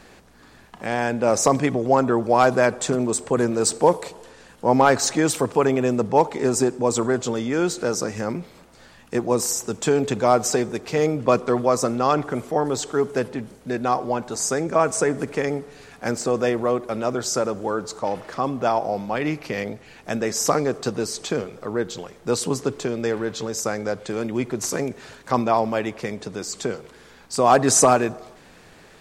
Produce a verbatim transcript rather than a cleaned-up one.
And uh, some people wonder why that tune was put in this book. Well, my excuse for putting it in the book is it was originally used as a hymn. It was the tune to God Save the King, but there was a nonconformist group that did, did not want to sing God Save the King, and so they wrote another set of words called Come Thou Almighty King, and they sung it to this tune originally. This was the tune they originally sang that to, and we could sing Come Thou Almighty King to this tune. So I decided